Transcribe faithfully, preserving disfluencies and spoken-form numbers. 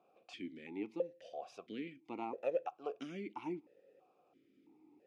too many of them, possibly. But um, I, look, I, I,